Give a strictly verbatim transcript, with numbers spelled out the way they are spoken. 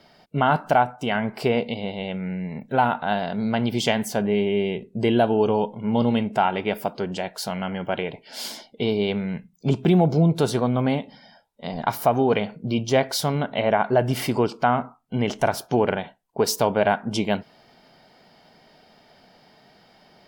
ma a tratti anche ehm, la eh, magnificenza de- del lavoro monumentale che ha fatto Jackson, a mio parere. E, il primo punto, secondo me, eh, a favore di Jackson era la difficoltà nel trasporre quest'opera gigantesca.